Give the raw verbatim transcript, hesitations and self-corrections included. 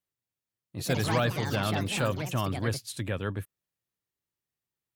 He set his rifle down and shoved John's wrists together before